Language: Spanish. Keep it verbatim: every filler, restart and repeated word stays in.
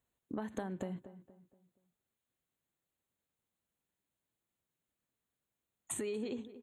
Bastante. Sí.